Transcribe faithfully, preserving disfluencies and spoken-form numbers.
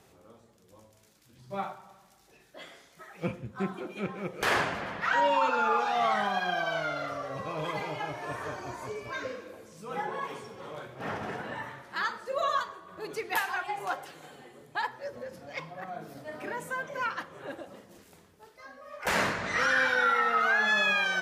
Раз, два, три. Два. Антон, у тебя работа. Красота.